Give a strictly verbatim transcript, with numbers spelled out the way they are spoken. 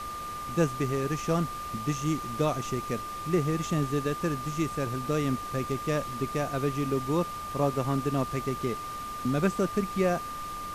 دست به هێرشان دژی داعشê kir. Lê hêrişên zêdetir dijî serhildayên P K K dike ev jî li gor radihandina P K K. Mebesta Tirkiye